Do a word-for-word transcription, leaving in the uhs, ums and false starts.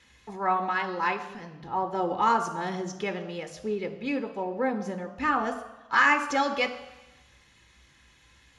Overall, my life, and although Ozma has given me a suite of beautiful rooms in her palace, I still get